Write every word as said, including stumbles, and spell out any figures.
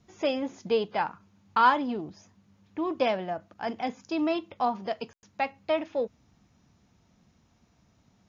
sales data are used to develop an estimate of the expected forecast